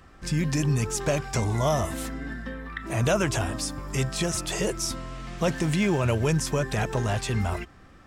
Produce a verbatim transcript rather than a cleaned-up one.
you didn't expect to love. And other times, it just hits, like the view on a windswept Appalachian mountain.